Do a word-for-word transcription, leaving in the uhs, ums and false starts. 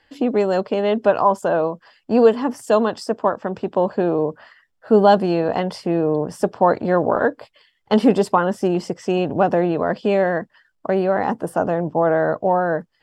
if you relocated, but also you would have so much support from people who who love you and who support your work and who just want to see you succeed, whether you are here or you are at the southern border or